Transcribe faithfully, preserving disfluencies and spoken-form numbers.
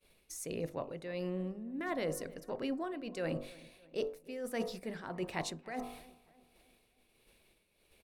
see if what we're doing matters, or if it's what we want to be doing. It feels like you can hardly catch a breath.